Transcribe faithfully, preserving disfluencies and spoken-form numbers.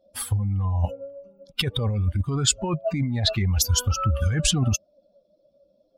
φωνώ και το ρόλο του οικοδεσπότη, μιας και είμαστε στο στούντιο Ε,